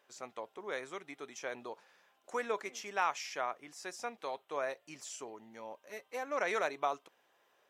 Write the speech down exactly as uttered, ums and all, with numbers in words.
sessantotto. Lui ha esordito dicendo: quello che ci lascia il sessantotto è il sogno. E, e allora io la ribalto.